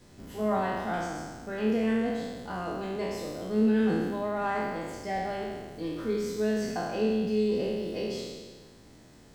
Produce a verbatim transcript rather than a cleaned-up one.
Fluoride causes brain damage. Uh, when mixed with aluminum and fluoride, it's deadly. Increased risk of A D D, A D H